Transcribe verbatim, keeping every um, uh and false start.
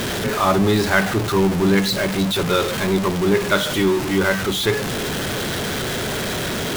when armies had to throw bullets at each other, and if a bullet touched you, you had to sit